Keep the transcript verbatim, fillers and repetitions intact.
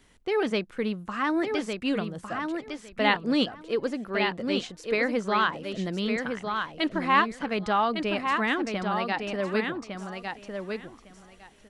There was a pretty violent there dispute on the subject, but at length it was agreed that they should spare his life in the meantime, and perhaps have a dog dance round him when they got to their wigwam.